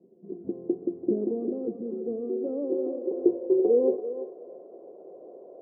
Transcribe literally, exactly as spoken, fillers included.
কেমন সুন্দর